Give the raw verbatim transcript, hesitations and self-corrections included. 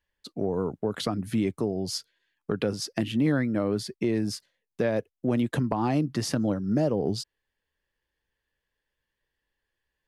or works on vehicles or does engineering knows is that when you combine dissimilar metals,